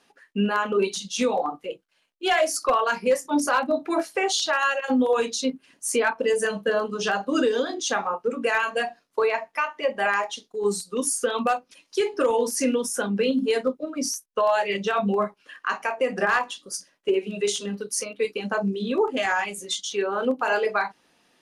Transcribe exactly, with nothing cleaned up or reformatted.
na noite de ontem. E a escola responsável por fechar a noite, se apresentando já durante a madrugada, foi a Catedráticos do Samba, que trouxe no samba enredo uma história de amor. A Catedráticos teve investimento de cento e oitenta mil reais este ano para levar